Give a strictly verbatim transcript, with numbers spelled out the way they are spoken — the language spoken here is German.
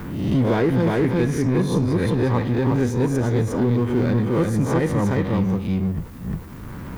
Die Wi-Fi-Frequenz Nutzungsrechte hat die Festnetzagentur nur für einen kurzen Zeitraum vergeben.